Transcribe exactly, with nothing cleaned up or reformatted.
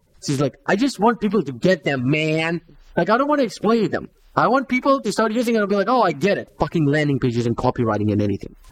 She's like, I just want people to get them, man. Like, I don't want to explain them. I want people to start using it and be like, oh, I get it. Fucking landing pages and copywriting and anything.